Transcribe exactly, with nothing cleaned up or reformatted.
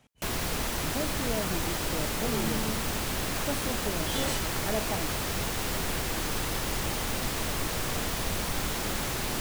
vingt et un réducteurs pour les lèvres, soixante et un à l'appareil.